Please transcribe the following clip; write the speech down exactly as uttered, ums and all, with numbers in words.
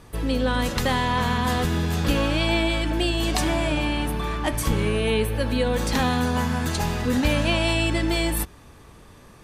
Me like that, give me a taste, a taste of your touch. We made a mistake.